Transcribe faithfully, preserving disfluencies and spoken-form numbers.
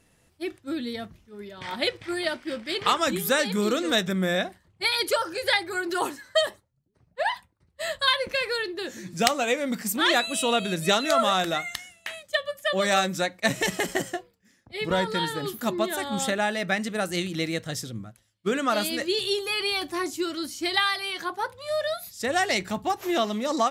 Hep böyle yapıyor ya. Hep böyle yapıyor. Beni Ama güzel görünmedi mi? He, çok güzel göründü orada. Harika göründü. Canlar evin bir kısmını Ay. yakmış olabiliriz. Yanıyor mu hala? Çabuk çabuk. O yanacak. Burayı temizlemiş. Kapatsak ya. mı şelaleye? Bence biraz evi ileriye taşırım ben. Bölüm arasında... Evi ileriye taşıyoruz. Şelaleyi kapatmıyoruz. Şelaleyi kapatmayalım ya.